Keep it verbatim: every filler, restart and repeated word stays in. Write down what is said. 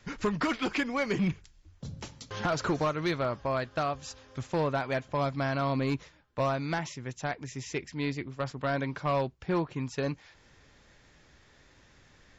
from good-looking women. That was Caught by the River by Doves. Before that we had Five Man Army by Massive Attack. This is Six Music with Russell Brand and Carl Pilkington.